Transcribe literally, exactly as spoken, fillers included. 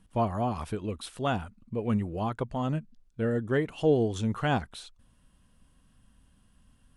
Far off it looks flat, but when you walk upon it, there are great holes and cracks.